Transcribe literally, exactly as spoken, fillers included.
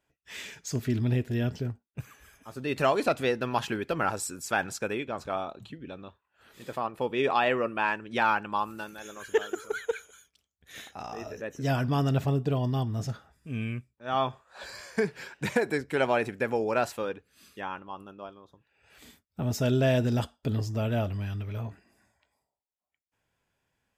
Som filmen heter egentligen. Alltså det är ju tragiskt att vi, de har slutat med det här svenska. Det är ju ganska kul ändå. Inte fan får vi ju Iron Man, Järnmannen eller något sånt där. Liksom. Ja, det är Järnmannen är fan ett bra namn alltså. Mm. Ja, det, det skulle vara typ det våras för Järnmannen då eller något sånt. Ja, men så här läderlappen och sådär, det är alla man ändå vill ha.